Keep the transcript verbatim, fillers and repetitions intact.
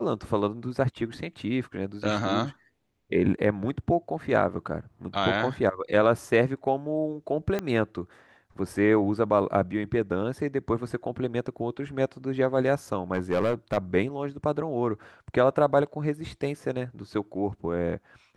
falando, tô falando dos artigos científicos, né, dos Aham. estudos. Ele é muito pouco confiável, cara. Muito Ah, pouco é? confiável. Ela serve como um complemento. Você usa a ba- a bioimpedância e depois você complementa com outros métodos de avaliação, mas ela está bem longe do padrão ouro, porque ela trabalha com resistência, né, do seu corpo. É,